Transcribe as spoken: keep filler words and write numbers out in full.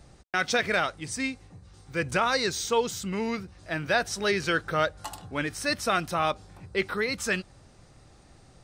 Now check it out. You see, the die is so smooth, and that's laser cut. When it sits on top, it creates an